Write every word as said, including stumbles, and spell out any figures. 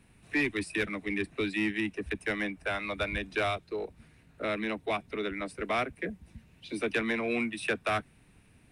Questi erano quindi esplosivi che effettivamente hanno danneggiato eh, almeno quattro delle nostre barche. Ci sono stati almeno undici attacchi